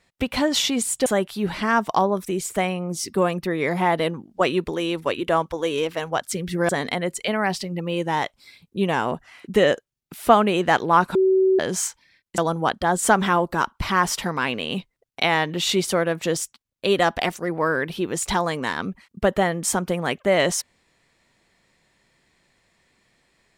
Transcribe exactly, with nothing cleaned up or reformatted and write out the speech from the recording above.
because she's still like, you have all of these things going through your head and what you believe, what you don't believe, and what seems real. And it's interesting to me that, you know, the phony that Lockhart is and what does somehow got past Hermione, and she sort of just ate up every word he was telling them. But then something like this,